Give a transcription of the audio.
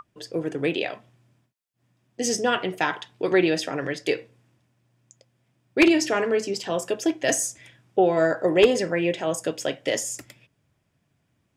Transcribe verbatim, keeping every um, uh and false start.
over the radio. This is not, in fact, what radio astronomers do. Radio astronomers use telescopes like this, or arrays of radio telescopes like this,